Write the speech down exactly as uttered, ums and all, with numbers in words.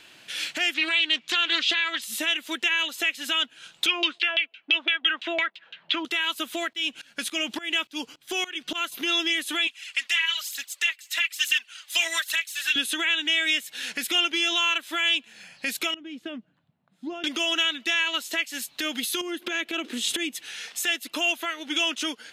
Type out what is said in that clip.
Heavy rain and thunder showers is headed for Dallas, Texas on Tuesday, November the fourth, two thousand fourteen. It's going to bring up to forty plus millimeters of rain in Dallas, Texas, and Fort Worth, Texas, and the surrounding areas. It's going to be a lot of rain. It's going to be some flooding going on in Dallas, Texas. There'll be sewers back up the streets. Since the cold front will be going through